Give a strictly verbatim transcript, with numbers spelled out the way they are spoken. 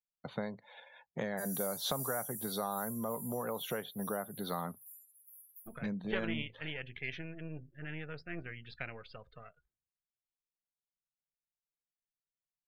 thing, and uh, some graphic design, more, more illustration than graphic design. Okay. And then, did you have any, any education in, in any of those things, or you just kind of were self-taught?